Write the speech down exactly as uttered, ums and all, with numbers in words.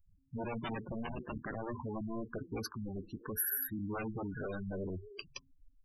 durante la primera temporada jugó muy partidos como el equipo filial del Real Madrid.